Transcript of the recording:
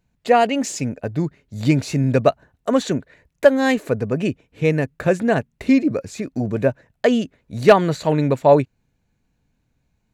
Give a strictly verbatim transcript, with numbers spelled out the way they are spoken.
ꯆꯥꯗꯤꯡꯁꯤꯡ ꯑꯗꯨ ꯌꯦꯡꯁꯤꯟꯗꯕ ꯑꯃꯁꯨꯡ ꯇꯉꯥꯏꯐꯗꯕꯒꯤ ꯍꯦꯟꯅ ꯈꯥꯖꯅꯥ ꯊꯤꯔꯤꯕ ꯑꯁꯤ ꯎꯕꯗ ꯑꯩ ꯌꯥꯝꯅ ꯁꯥꯎꯅꯤꯡꯕ ꯐꯥꯎꯏ꯫